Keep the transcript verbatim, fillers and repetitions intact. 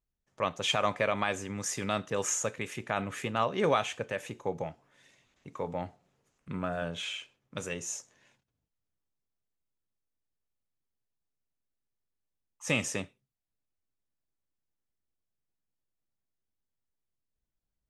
Pronto, acharam que era mais emocionante ele se sacrificar no final e eu acho que até ficou bom. Ficou bom. Mas, mas é isso. Sim, sim.